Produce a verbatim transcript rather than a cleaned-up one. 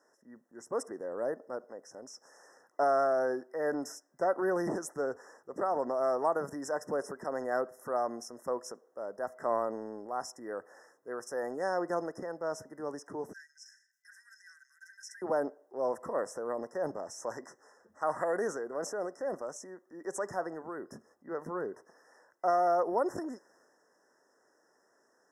you, you're supposed to be there, right? That makes sense. Uh, and that really is the, the problem. Uh, a lot of these exploits were coming out from some folks at uh, DEF CON last year. They were saying, yeah, we got on the CAN bus, we could do all these cool things. Everyone in the automotive industry went, well, of course, they were on the CAN bus. Like, how hard is it? Once you're on the CAN bus, you, it's like having a root. You have root. Uh, one thing